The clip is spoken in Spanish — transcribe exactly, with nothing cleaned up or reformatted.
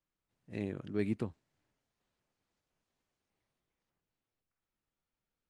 eh, lueguito.